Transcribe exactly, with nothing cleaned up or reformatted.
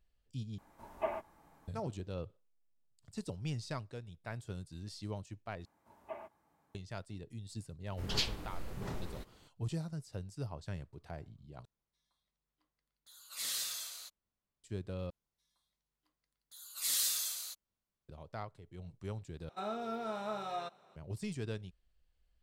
意义。那我觉得这种面向跟你单纯的只是希望去拜问一下自己的运势怎么样，我们更大的那种，我觉得它的层次好像也不太一样。觉得，然后大家可以不用不用觉得，我自己觉得你